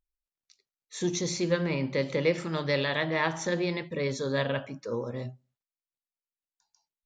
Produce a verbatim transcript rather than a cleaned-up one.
Successivamente il telefono della ragazza viene preso dal rapitore.